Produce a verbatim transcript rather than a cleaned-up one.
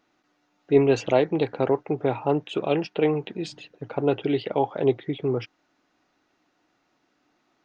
Wem das Reiben der Karotten per Hand zu anstrengend ist, der kann natürlich auch eine Küchenmaschine